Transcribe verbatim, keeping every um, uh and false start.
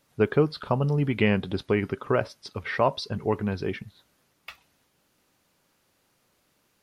The coats commonly began to display the crests of shops and organizations.